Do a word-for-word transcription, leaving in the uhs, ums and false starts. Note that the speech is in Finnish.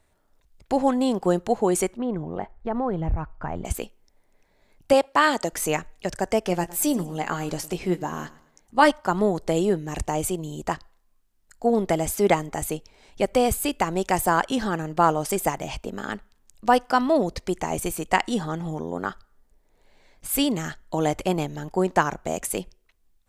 Puhu niin kuin puhuisit minulle ja muille rakkaillesi. Tee päätöksiä, jotka tekevät sinulle aidosti hyvää, vaikka muut ei ymmärtäisi niitä. Kuuntele sydäntäsi ja tee sitä, mikä saa ihanan valosi sädehtimään, vaikka muut pitäisi sitä ihan hulluna. Sinä olet enemmän kuin tarpeeksi.